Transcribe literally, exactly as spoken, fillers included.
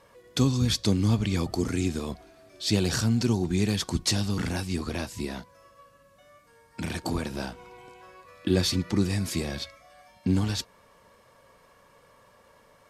Todo esto no habría ocurrido si Alejandro hubiera escuchado Radio Gracia. Recuerda, las imprudencias no las